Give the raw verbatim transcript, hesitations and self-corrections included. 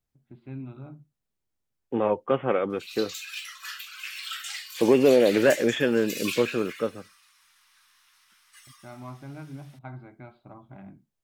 في سنه ده. ما هو اتكسر قبل كده، فجزء من اجزاء ميشن امبوسيبل اتكسر. بس ما كان لازم يحصل حاجه زي كده الصراحه يعني.